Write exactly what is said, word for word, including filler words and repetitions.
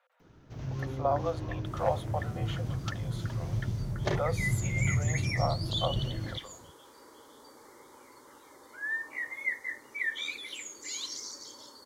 Flowers need cross-pollination to produce fruit, thus seed-raised plants are preferable.